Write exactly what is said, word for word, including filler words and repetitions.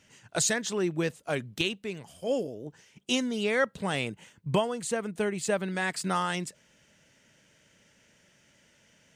essentially with a gaping hole in the airplane. Boeing seven thirty-seven MAX nines